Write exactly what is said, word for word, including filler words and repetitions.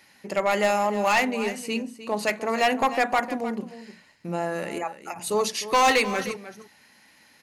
trabalha online e assim consegue trabalhar em qualquer parte do mundo. Mas, há, há pessoas que escolhem, mas